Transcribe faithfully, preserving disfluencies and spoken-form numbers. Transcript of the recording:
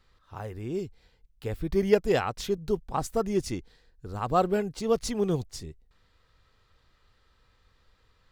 হায় রে, ক্যাফেটেরিয়াতে আধসেদ্ধ পাস্তা দিয়েছে। Rubber band চিবাচ্ছি মনে হচ্ছে।